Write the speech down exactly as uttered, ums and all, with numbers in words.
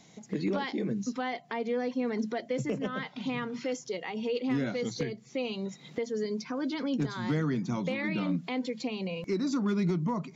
It's because you but, like humans. But I do like humans. But this is not ham-fisted. I hate ham-fisted yeah, things. This was intelligently done. It's very intelligently very done. Very entertaining. It is a really good book.